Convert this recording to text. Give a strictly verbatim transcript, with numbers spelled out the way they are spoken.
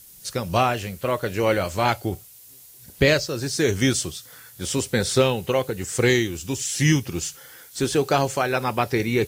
escambagem, troca de óleo a vácuo, peças e serviços de suspensão, troca de freios, dos filtros. Se o seu carro falhar na bateria,